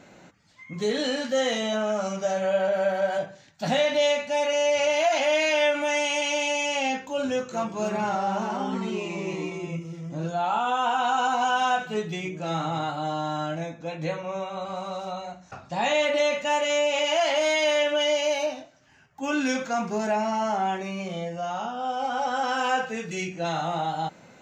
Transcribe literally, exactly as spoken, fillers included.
दिल दे अंदर तेरे करे मैं कुल घबरानी रात दी कान कढम तेरे करे मैं कुल घबरानी रात दी कान